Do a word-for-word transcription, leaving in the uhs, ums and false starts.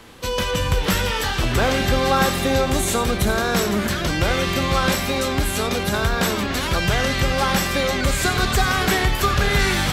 American life in the summertime. American life in the summertime. American life in the summertime. It's for me.